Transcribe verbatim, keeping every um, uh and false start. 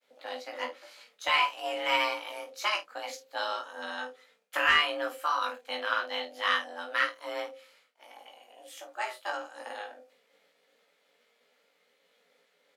Cioè il, c'è questo uh, traino forte, no, del giallo, ma eh, eh, su questo... Eh,